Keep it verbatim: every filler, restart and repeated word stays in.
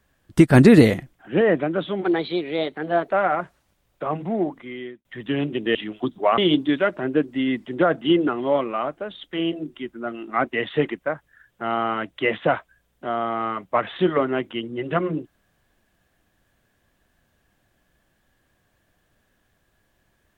Ti kanjire. Re danda suma nashi re danda ta dambu ki tujen de yungutwa. Ni da danda di danda di nanglo la ta Spain ki dang a dese kita ah gesa ah Barcelona ki nindam